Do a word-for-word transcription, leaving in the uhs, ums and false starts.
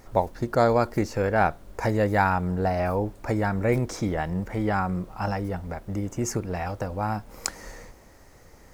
บอกพี่ก้อยว่าคือเชิดแบบพยายามแล้วพยายามเร่งเขียนพยายามอะไรอย่างแบบดีที่สุดแล้วแต่ว่า